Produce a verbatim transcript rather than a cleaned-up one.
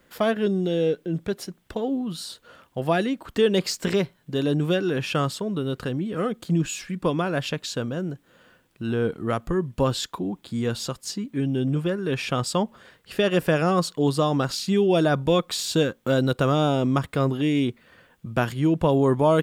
faire une, une petite pause. On va aller écouter un extrait de la nouvelle chanson de notre ami, un qui nous suit pas mal à chaque semaine, le rappeur Bosco, qui a sorti une nouvelle chanson qui fait référence aux arts martiaux, à la boxe, euh, notamment Marc-André Barrios Powerbar